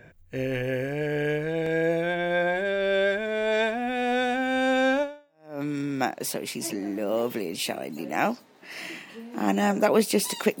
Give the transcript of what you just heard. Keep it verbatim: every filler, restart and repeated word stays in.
Um, so she's lovely and shiny now. And um, that was just a quick